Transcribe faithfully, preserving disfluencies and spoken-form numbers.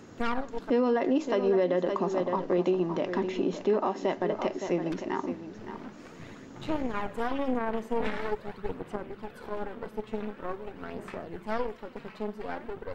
They will likely study whether the cost of operating in that country is still offset by the tax savings now. Cioè, nazionalne se ne to to be able to tax for the situation problem mindset. It's all for the change of the